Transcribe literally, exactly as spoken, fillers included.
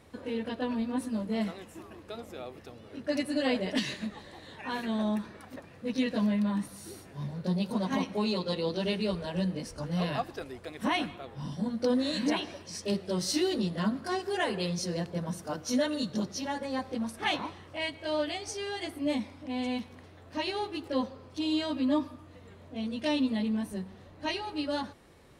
っている方もいますので、いっかげつぐらいであのできると思います。本当にこのかっこいい踊り踊れるようになるんですかね。はい。本当に。じゃあえっと週に何回ぐらい練習やってますか。ちなみにどちらでやってますか。はい。えっと練習はですね、えー、火曜日と金曜日のにかいになります。火曜日は